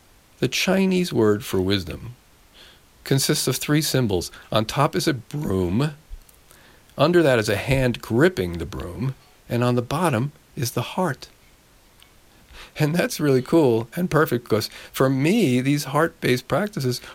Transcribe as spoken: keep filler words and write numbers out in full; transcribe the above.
The Chinese word for wisdom consists of three symbols. On top is a broom, under that is a hand gripping the broom, and on the bottom is the heart. And that's really cool and perfect, because for me, these heart-based practices